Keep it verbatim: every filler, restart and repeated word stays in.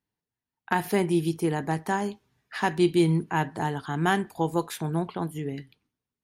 Afin d'éviter la bataille, Habib ibn Abd al-Rahman provoque son oncle en duel.